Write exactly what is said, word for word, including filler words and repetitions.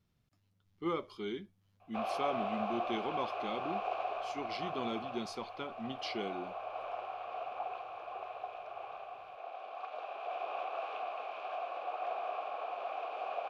Peu après, une femme d'une beauté remarquable surgit dans la vie d'un certain Mitchell.